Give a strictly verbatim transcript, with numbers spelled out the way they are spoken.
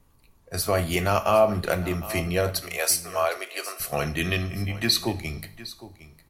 Es war jener Abend, an dem Finja zum ersten Mal mit ihren Freundinnen in die Disco ging.